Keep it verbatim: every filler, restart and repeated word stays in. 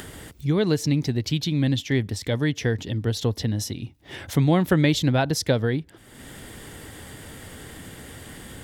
You're listening to the teaching ministry of Discovery Church in Bristol, Tennessee. For more information about Discovery,